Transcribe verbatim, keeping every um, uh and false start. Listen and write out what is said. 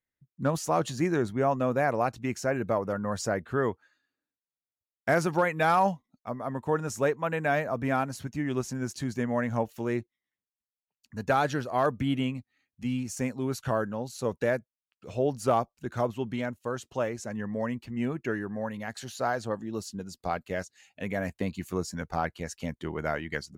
No slouches either, as we all know that. A lot to be excited about with our Northside crew. As of right now, I'm, I'm recording this late Monday night. I'll be honest with you. You're listening to this Tuesday morning, hopefully. The Dodgers are beating the Saint Louis Cardinals. So if that holds up, the Cubs will be on first place on your morning commute or your morning exercise, however you listen to this podcast. And again, I thank you for listening to the podcast. Can't do it without you guys. Are the